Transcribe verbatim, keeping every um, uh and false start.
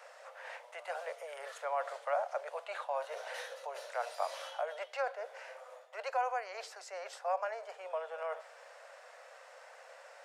তেতিয়াহ'লে এই এডছ বেমাৰটোৰ পৰা আমি অতি সহজে পৰিত্ৰাণ পাম আৰু দ্বিতীয়তে যদি কাৰোবাৰ এইডছ হৈছে এইডছ হোৱা মানে যে সেই মানুহজনৰ